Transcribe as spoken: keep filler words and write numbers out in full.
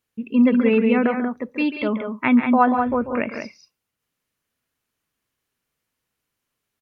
in the graveyard of the Peter and Paul fortress.